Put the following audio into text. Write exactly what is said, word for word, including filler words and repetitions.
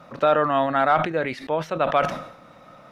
portarono a una rapida risposta da parte